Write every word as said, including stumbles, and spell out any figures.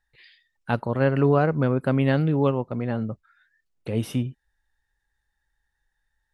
A correr al lugar, me voy caminando y vuelvo caminando. Que ahí sí.